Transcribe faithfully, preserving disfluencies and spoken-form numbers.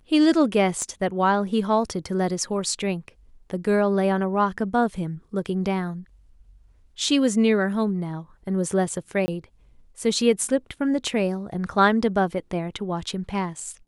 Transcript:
He little guessed that while he halted to let his horse drink, the girl lay on a rock above him, looking down. She was nearer home now, and was less afraid, so she had slipped from the trail and climbed above it there to watch him pass.